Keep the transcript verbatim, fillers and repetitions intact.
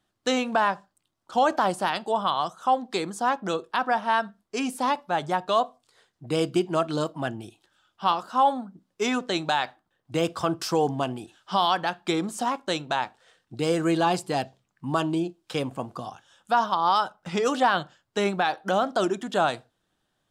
Tiền bạc, khối tài sản của họ không kiểm soát được Abraham, Isaac và Jacob. They did not love money. Họ không yêu tiền bạc. They control money. Họ đã kiểm soát tiền bạc. They realized that money came from God. Và họ hiểu rằng tiền bạc đến từ Đức Chúa Trời.